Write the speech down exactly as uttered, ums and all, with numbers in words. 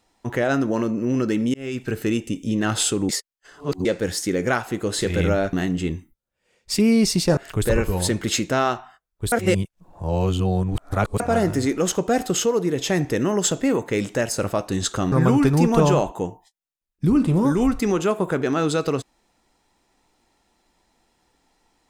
Monkey Island è uno, uno dei miei preferiti in assoluto, sia per stile grafico sia sì. per uh, engine. Sì, sì, sì. Questo per proprio... semplicità. Questo è... Tra parentesi, l'ho scoperto solo di recente, non lo sapevo che il terzo era fatto in scambio. L'ultimo mantenuto... gioco. L'ultimo? L'ultimo gioco che abbia mai usato lo